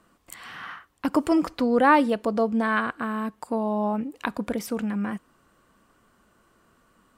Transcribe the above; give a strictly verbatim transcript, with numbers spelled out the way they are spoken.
Akupunktúra je podobná ako akupresúrna masáž.